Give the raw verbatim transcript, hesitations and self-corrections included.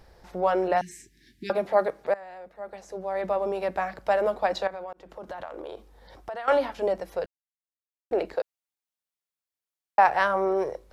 one less work in prog uh, progress to worry about when we get back, but I'm not quite sure if I want to put that on me. But I only have to knit the foot. I really could. Yeah, um,